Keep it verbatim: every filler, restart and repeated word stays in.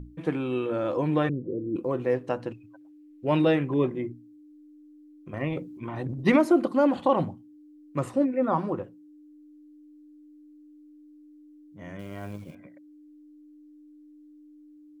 الاونلاين اللي هي بتاعت الوان لاين جول دي، ما هي ما هي دي مثلا تقنيه محترمه، مفهوم ليه معموله يعني يعني